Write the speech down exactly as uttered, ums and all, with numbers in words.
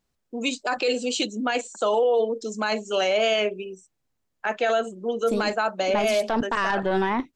aqueles vestidos mais soltos, mais leves, aquelas blusas Sim, mais abertas. Mais estampado, sabe? Né?